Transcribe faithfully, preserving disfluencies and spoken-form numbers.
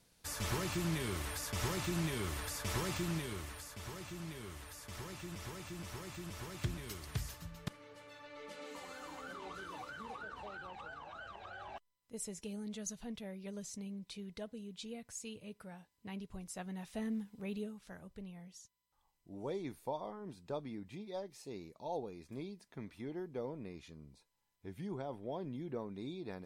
Breaking news, breaking news, breaking news, breaking news, breaking, breaking, breaking, breaking news. This is Galen Joseph Hunter. You're listening to W G X C Acra, ninety point seven F M, radio for open ears. Wave Farms W G X C always needs computer donations. If you have one you don't need and